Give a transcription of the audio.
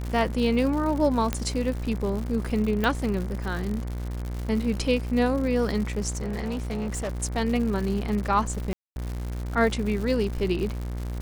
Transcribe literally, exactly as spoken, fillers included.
that the innumerable multitude of people who can do nothing of the kind, and who take no real interest in anything except spending money and gossiping, are to be really pitied.